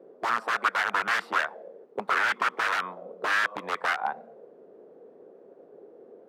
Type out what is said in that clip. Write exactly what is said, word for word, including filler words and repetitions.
bangsa kita Indonesia untuk hidup dalam kebinekaan.